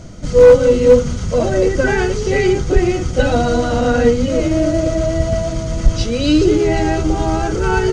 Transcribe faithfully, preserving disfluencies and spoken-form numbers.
Ой, ой, та ще й питає, чи є мораль